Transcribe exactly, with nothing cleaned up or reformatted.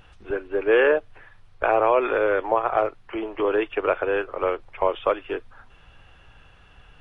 زلزله. به هر حال ما تو این دوره‌ای که بالاخره حالا چهار سالی که